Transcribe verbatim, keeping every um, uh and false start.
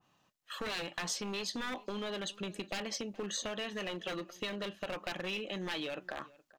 Fue, asimismo, uno de los principales impulsores de la introducción del ferrocarril en Mallorca.